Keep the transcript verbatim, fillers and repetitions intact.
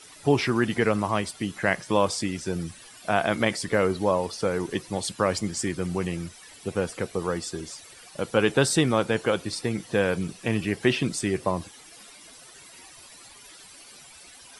Porsche were really good on the high-speed tracks last season uh, at Mexico as well, so it's not surprising to see them winning the first couple of races. Uh, but it does seem like they've got a distinct um, energy efficiency advantage.